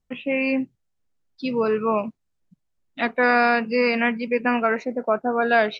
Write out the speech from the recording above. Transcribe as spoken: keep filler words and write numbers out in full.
সেই কি বলবো, একটা যে এনার্জি পেতাম কারোর সাথে কথা বলার,